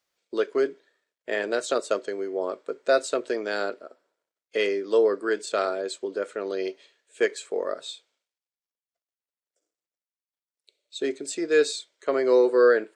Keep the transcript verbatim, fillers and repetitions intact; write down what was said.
liquid, and that's not something we want, but that's something that a lower grid size will definitely fix for us. So you can see this coming over and